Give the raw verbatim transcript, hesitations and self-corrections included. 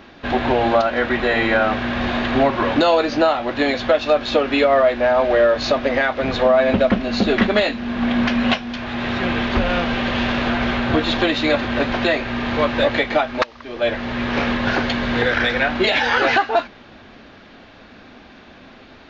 Local uh, everyday uh, wardrobe. No, it is not. We're doing a special episode of E R right now where something happens where I end up in this suit. Come in. We're just finishing up a thing. What thing? Okay, cut. We'll do it later. You guys making out? Yeah.